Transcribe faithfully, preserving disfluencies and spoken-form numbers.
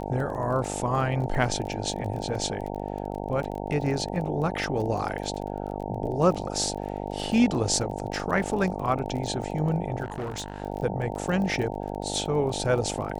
There are fine passages in his essay, but it is intellectualized, bloodless, heedless of the trifling oddities of human intercourse that make friendship so satisfying.